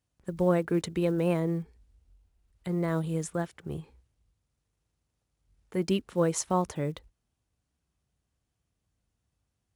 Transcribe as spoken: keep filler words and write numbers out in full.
The boy grew to be a man, and now he has left me. The deep voice faltered.